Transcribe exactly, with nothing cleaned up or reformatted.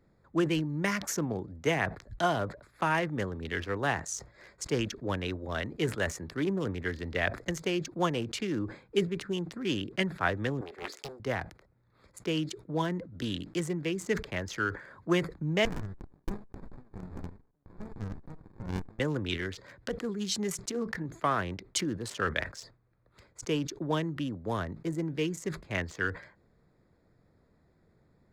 with a maximal depth of five millimeters or less. Stage one A one is less than three millimeters in depth, and Stage one A two is between three and five millimeters in depth. Stage one B is invasive cancer with millimeters, but the lesion is still confined to the cervix. Stage one B one is invasive cancer